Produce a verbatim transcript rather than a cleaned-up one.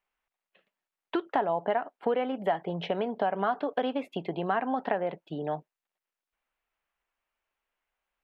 Tutta l'opera fu realizzata in cemento armato rivestito di marmo travertino.